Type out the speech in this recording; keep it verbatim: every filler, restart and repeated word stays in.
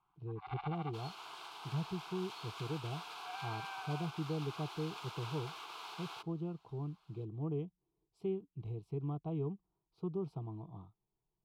ᱨᱮ ᱴᱷᱮᱠᱲᱟ ᱨᱮᱭᱟᱜ ᱜᱷᱟᱹᱴᱤ ᱠᱚ ᱮᱥᱮᱨᱮᱫᱟ ᱟᱨ ᱥᱟᱫᱟᱥᱤᱫᱟᱹ ᱞᱮᱠᱟᱛᱮ ᱮᱛᱚᱦᱚᱵ ᱮᱠᱥᱯᱳᱡᱟᱨ ᱠᱷᱚᱱ ᱜᱮᱞ ᱢᱚᱬᱮ ᱥᱮ ᱰᱷᱮᱨ ᱥᱮᱨᱢᱟ ᱛᱟᱭᱚᱢ ᱥᱚᱫᱚᱨ ᱥᱟᱢᱟᱝᱚᱜᱼᱟ ᱾